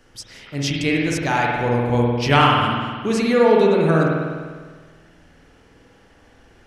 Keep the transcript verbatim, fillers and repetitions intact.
And she dated this guy, quote unquote, John, who was a year older than her.